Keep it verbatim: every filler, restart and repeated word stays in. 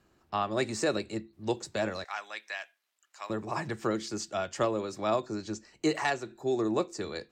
Um, and like you said, like it looks better. Like I like that colorblind approach to uh, Trello as well, because it just it has a cooler look to it.